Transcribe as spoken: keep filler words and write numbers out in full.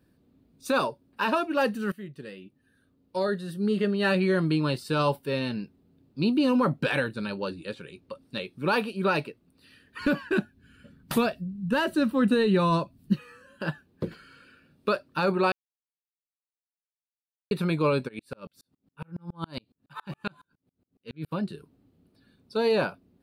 So, I hope you liked this review today. Or just me coming out here and being myself and me being a little more better than I was yesterday. But, hey, if you like it, you like it. But, that's it for today, y'all. But, I would like to make all the three subs. I don't know why. It'd be fun to. So, yeah.